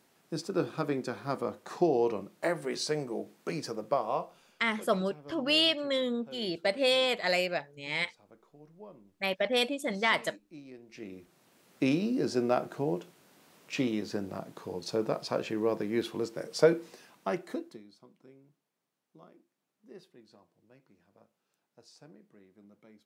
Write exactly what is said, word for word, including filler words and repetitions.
Instead of having to have a chord on every single beat of the bar อ่ะสมมุติทวีปหนึ่งกี่ประเทศอะไรแบบเนี้ยในประเทศที่ฉันอยากจะ E and G E is in that chord G is in that chord so that's actually rather useful isn't it so I could do something like this for example maybe have a, a semibreve in the bass